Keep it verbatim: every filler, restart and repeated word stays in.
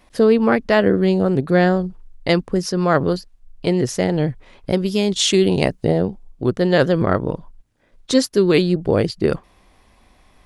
So he marked out a ring on the ground and put some marbles in the center and began shooting at them with another marble, just the way you boys do.